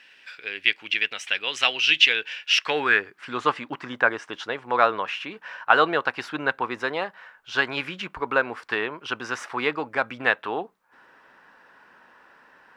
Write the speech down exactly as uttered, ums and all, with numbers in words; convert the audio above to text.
wieku dziewiętnastego, założyciel szkoły filozofii utylitarystycznej w moralności, ale on miał takie słynne powiedzenie, że nie widzi problemu w tym, żeby ze swojego gabinetu